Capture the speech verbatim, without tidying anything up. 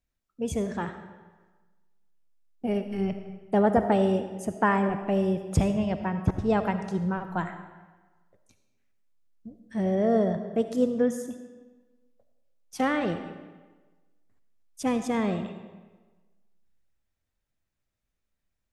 ไม่ซื้อค่ะเออเออแต่ว่าจะไปสไตล์แบบไปใช้เงินกับการเที่ยวการกินมากกว่าเออไปกินดูสิใช่ใช่ใช่